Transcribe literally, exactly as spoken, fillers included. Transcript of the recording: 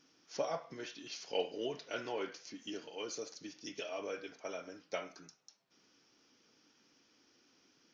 Vorab möchte ich Frau Roth erneut für ihre äußerst wichtige Arbeit im Parlament danken.